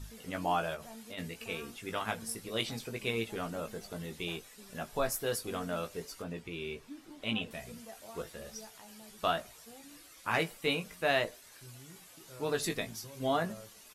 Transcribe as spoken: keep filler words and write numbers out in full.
in Yamato in the cage. We don't have the stipulations for the cage. We don't know if it's going to be an Apuestas. We don't know if it's going to be anything with this. But I think that, well, there's two things. One,